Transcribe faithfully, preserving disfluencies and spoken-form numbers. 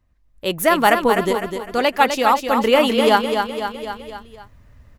Exam வரப்போகுது. தொலைக்காட்சி of பண்றியா இல்லையா?